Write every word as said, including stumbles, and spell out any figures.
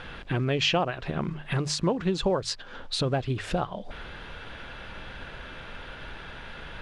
And they shot at him, and smote his horse, so that he fell.